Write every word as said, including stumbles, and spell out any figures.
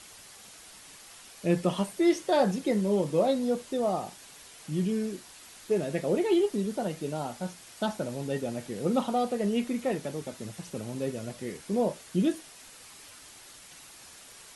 えっと、発生した事件の度合いによっては、許せない。だから俺が許す許さないっていうのは、刺したら問題ではなく、俺の腹渡が煮えくり返るかどうかっていうのは刺したら問題ではなく、その、許す